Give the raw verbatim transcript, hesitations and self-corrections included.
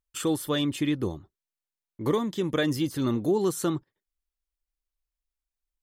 шел своим чередом. Громким пронзительным голосом